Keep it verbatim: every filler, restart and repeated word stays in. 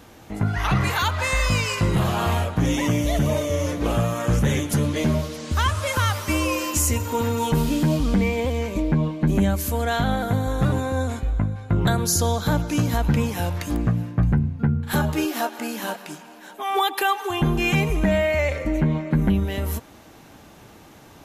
Happy, happy, happy birthday to me. Happy, happy. Siku nyingine ya furaha. I'm so happy, happy, happy. Happy, happy, happy. Mwaka mwingine